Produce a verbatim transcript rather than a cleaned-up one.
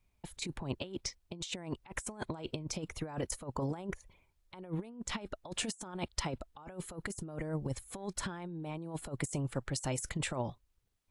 f two point eight, ensuring excellent light intake throughout its focal length, and a ring-type ultrasonic-type autofocus motor with full-time manual focusing for precise control.